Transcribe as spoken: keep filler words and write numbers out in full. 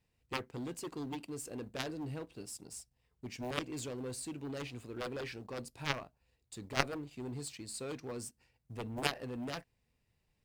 their political weakness and abandoned helplessness, which made Israel the most suitable nation for the revelation of God's power to govern human history. So it was the, na- the nat-